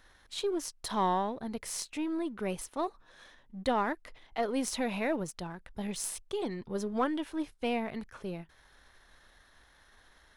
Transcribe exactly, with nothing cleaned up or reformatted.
She was tall and extremely graceful, dark, at least her hair was dark, but her skin was wonderfully fair and clear.